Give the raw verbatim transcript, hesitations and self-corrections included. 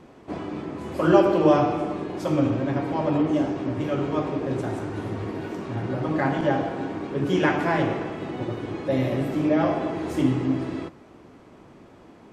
คนรอบตัวเสมอนะครับเพราะมนุษย์เนี่ยอย่างที่เรารู้ว่าเป็นสัตว์สังคมนะเราต้องการที่จะเป็นที่รักใคร่แต่จริงๆแล้วสิ่ง